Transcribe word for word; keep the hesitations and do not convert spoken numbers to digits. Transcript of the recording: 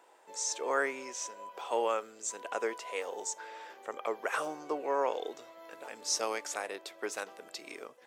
stories and poems and other tales from around the world, and I'm so excited to present them to you.